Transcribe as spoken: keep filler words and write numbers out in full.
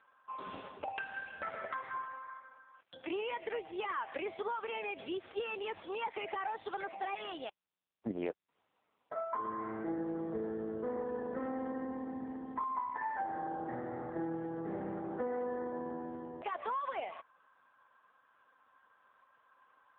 Привет, друзья! Пришло время веселья, смеха и хорошего настроения. Нет. Готовы?